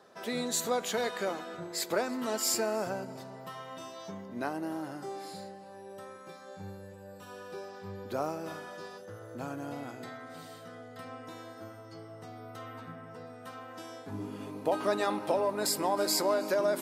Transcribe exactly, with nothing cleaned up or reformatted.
Tinstva čeka, spremna sad na nas, da, na nas. Poklanjam polovne snove, svoje telefone